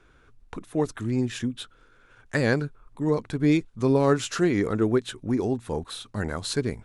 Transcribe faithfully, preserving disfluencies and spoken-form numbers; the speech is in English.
put forth green shoots, and grew up to be the large tree under which we old folks are now sitting.